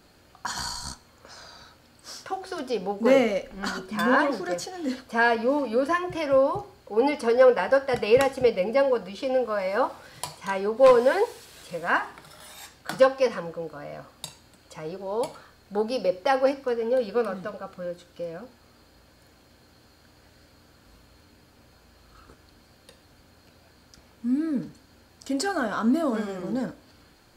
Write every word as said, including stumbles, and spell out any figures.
톡 쏘지 목을. 네. 음, 아, 자, 목을 후려치는데요. 자, 요, 요 상태로 오늘 저녁 놔뒀다 내일 아침에 냉장고 넣으시는 거예요. 자, 요거는 제가 그저께 담근 거예요. 자, 이거 목이 맵다고 했거든요. 이건 어떤가 음. 보여줄게요. 음, 괜찮아요. 안 매워요. 음. 이거는.